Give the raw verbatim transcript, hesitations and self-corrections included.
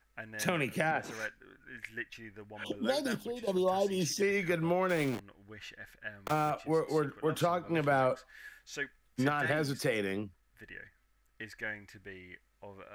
And then Tony Cash is literally the one below ninety-three W I B C. Good morning. Wish F M. Uh, we're we're we're talking about so not hesitating. Video is going to be of.